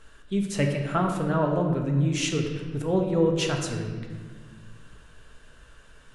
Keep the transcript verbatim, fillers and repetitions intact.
You've taken half an hour longer than you should with all your chattering.